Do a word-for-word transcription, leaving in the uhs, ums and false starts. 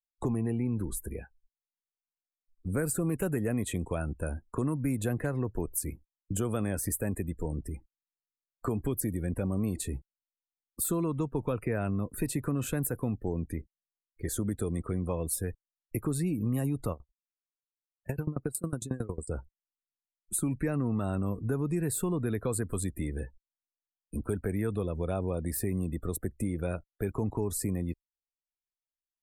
come nell'industria. Verso metà degli anni cinquanta conobbi Giancarlo Pozzi, giovane assistente di ponti. Con Pozzi diventammo amici. Solo dopo qualche anno feci conoscenza con Ponti, che subito mi coinvolse e così mi aiutò. Era una persona generosa. Sul piano umano devo dire solo delle cose positive. In quel periodo lavoravo a disegni di prospettiva per concorsi negli